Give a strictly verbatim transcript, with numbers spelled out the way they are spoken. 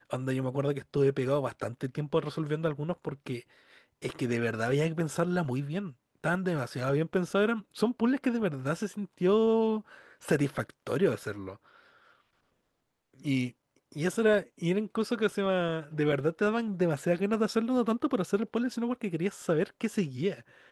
Onda, yo me acuerdo que estuve pegado bastante tiempo resolviendo algunos porque es que de verdad había que pensarla muy bien. Estaban demasiado bien pensados. Eran, son puzzles que de verdad se sintió satisfactorio hacerlo. Y, y eso era, y eran cosas que se me- de verdad te daban demasiadas ganas de hacerlo, no tanto por hacer el puzzle, sino porque querías saber qué seguía.